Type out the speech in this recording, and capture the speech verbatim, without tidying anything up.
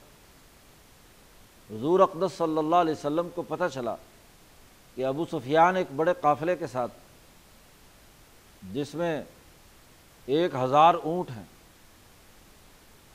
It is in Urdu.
حضور اقدس صلی اللہ علیہ وسلم کو پتہ چلا کہ ابو سفیان ایک بڑے قافلے کے ساتھ، جس میں ایک ہزار اونٹ ہیں،